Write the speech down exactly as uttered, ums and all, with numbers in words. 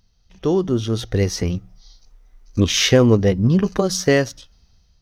todos os presentes. Me chamo Danilo Possesso